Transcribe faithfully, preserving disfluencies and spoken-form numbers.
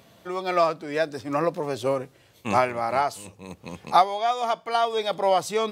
En los estudiantes, sino en los profesores. Barbarazo. Abogados aplauden aprobación